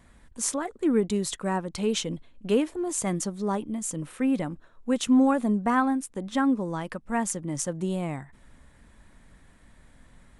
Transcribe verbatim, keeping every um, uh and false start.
The slightly reduced gravitation gave them a sense of lightness and freedom which more than balanced the jungle-like oppressiveness of the air.